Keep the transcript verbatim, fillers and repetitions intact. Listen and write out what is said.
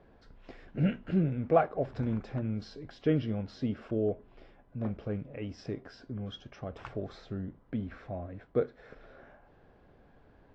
Black often intends exchanging on c four and then playing a six in order to try to force through b five. But